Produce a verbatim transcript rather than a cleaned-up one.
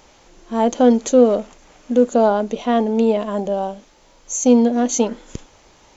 I turned to look behind me and see nothing.